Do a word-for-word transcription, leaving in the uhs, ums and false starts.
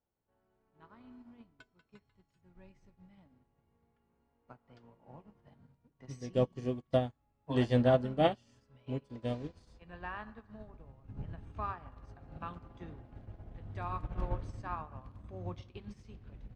Nine rings were gifted to the race of men, but they were all of them deceived. Legal que o jogo tá legendado embaixo. Muito legal isso. In the land of Mordor, in the fires of Mount Doom, the Dark Lord Sauron forged in secret